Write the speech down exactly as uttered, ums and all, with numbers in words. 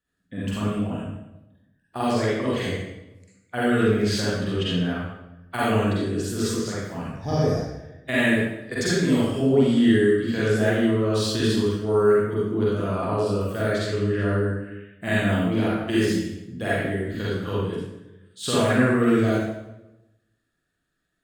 and twenty-one. I was like, okay, I really need to step into a gym now. I want to do this. This looks like fun. Hell yeah. And it took me a whole year because that year I was busy with work. With, with uh, I was a FedEx delivery driver, and um, we got busy that year because of COVID. So I never really got